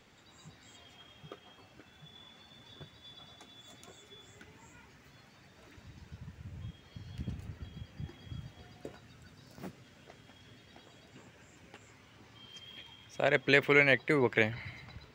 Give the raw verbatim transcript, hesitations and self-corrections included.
सारे playful and active बकरे हैं।